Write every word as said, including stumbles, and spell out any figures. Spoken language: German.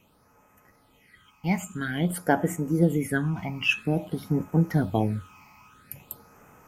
Erstmals gab es in dieser Saison einen sportlichen Unterbau.